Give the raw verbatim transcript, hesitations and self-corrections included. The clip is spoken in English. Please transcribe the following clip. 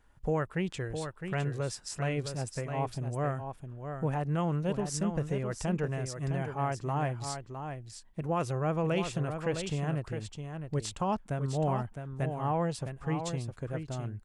Poor creatures, Poor creatures friendless slaves friendless as, they, slaves often as were, they often were, who had known little had sympathy known little or tenderness, sympathy or tenderness in, their hard, in lives. their hard lives. It was a revelation, was a revelation of, Christianity, of Christianity, which taught them which more taught them than hours of, than preaching, hours of could preaching have done.